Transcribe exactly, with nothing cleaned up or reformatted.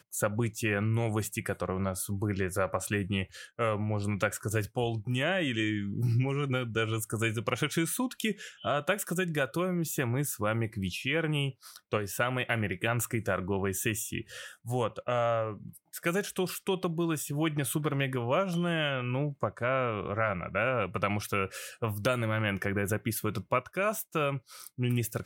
события, новости, которые у нас были за последние, можно так сказать, полдня, или можно даже сказать за прошедшие сутки. А, так сказать, готовимся мы с вами к вечерней, той самой американской торговой сессии. Вот. А, сказать, что что-то было сегодня супер-мега важное, ну, пока рано, да, потому что в данный момент, когда я записываю этот подкаст, министр